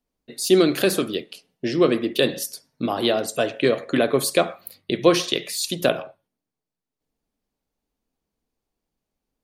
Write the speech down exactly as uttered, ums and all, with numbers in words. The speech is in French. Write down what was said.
Szymon Krzeszowiec joue avec des pianistes, Maria Szwagier-Kułakowska et Wojciech Świtała.